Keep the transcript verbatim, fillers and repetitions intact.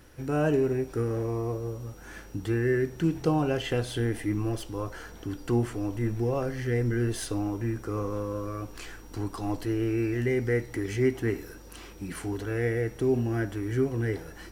Bat le record. De tout temps la chasse fut mon sport. Tout au fond du bois j'aime le sang du corps. Pour compter les bêtes que j'ai tuées, il faudrait au moins deux journées.